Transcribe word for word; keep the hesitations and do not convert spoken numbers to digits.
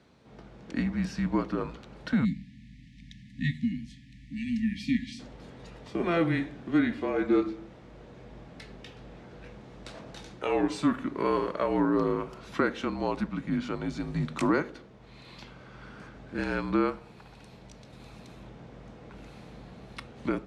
A B C button two equals one over six. So now we verify that our circle, uh, our uh, fraction multiplication is indeed correct, and uh, that